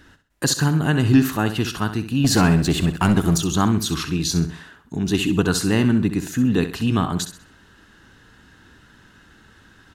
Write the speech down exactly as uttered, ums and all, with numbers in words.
Es kann eine hilfreiche Strategie sein, sich mit anderen zusammenzuschließen, um sich über das lähmende Gefühl der Klimaangst